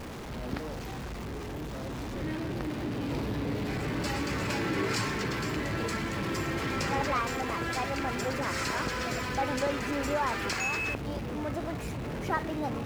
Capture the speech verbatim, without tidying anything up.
मुझे कुछ शॉपिंग करनी